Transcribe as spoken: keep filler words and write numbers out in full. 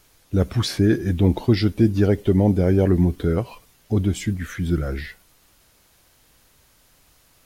La poussée est donc rejetée directement derrière le moteur, au-dessus du fuselage.